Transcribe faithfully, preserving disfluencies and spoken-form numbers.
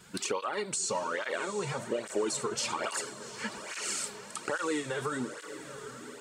The child. I am sorry. I, I only have one voice for a child. Apparently in every